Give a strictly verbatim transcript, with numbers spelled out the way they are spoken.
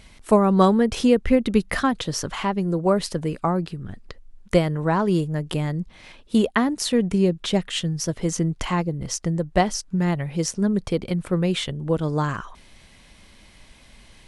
For a moment he appeared to be conscious of having the worst of the argument. Then, rallying again, he answered the objections of his antagonist in the best manner his limited information would allow.